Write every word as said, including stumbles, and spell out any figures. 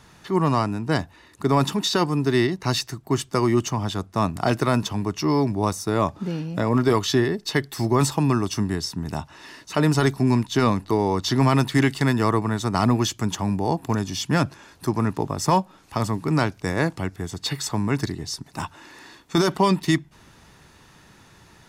픽으로 나왔는데 그동안 청취자분들이 다시 듣고 싶다고 요청하셨던 알뜰한 정보 쭉 모았어요. 네. 네, 오늘도 역시 책 두 권 선물로 준비했습니다. 살림살이 궁금증 또 지금 하는 뒤를 캐는 여러분에서 나누고 싶은 정보 보내주시면 두 분을 뽑아서 방송 끝날 때 발표해서 책 선물 드리겠습니다. 휴대폰 뒷